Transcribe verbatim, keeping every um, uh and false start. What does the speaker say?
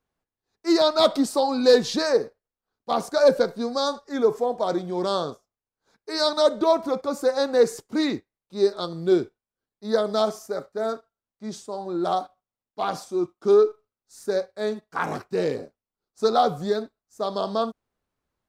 Il y en a qui sont légers parce qu'effectivement, ils le font par ignorance. Il y en a d'autres que c'est un esprit qui est en eux. Il y en a certains qui sont là parce que c'est un caractère. Cela vient, sa maman